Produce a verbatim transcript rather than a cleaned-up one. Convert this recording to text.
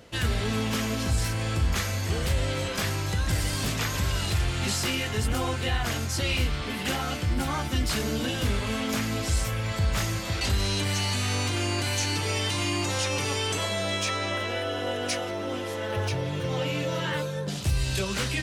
You see, there's no guarantee, we've got nothing to lose. Don't look at